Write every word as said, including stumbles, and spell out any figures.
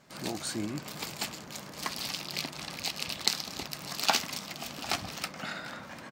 We'll see.